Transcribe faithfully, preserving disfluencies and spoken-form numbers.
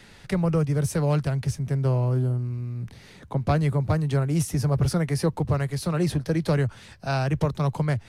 che modo diverse volte, anche sentendo um, compagni e compagni giornalisti, insomma persone che si occupano e che sono lì sul territorio, uh, riportano come